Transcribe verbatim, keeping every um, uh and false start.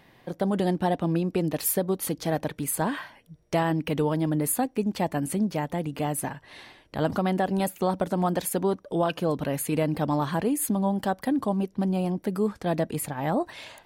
bertemu dengan para pemimpin tersebut secara terpisah dan keduanya mendesak gencatan senjata di Gaza. Dalam komentarnya setelah pertemuan tersebut, Wakil Presiden Kamala Harris mengungkapkan komitmennya yang teguh terhadap Israel